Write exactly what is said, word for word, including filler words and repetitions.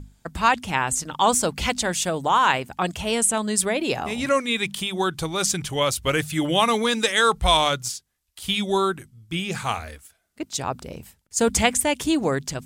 our podcast and also catch our show live on K S L News Radio. Now, you don't need a keyword to listen to us, but if you want to win the AirPods, keyword Beehive. Good job, Dave. So text that keyword to